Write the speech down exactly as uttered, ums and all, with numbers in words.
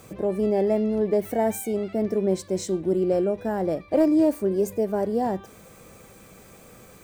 Provine lemnul de frasin pentru meșteșugurile locale. Relieful este variat.